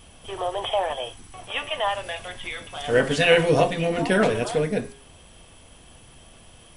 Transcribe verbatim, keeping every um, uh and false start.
You momentarily. You can add a member to your plan. A representative will help you momentarily. That's really good.